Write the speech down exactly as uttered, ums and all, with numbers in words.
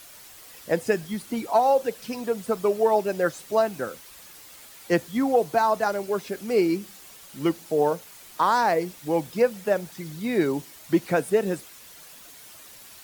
and said, you see all the kingdoms of the world in their splendor. If you will bow down and worship me, Luke four, I will give them to you because it has